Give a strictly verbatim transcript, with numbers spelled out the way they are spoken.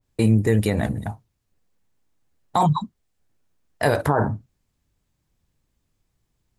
indirgenemiyor. Ama evet, pardon.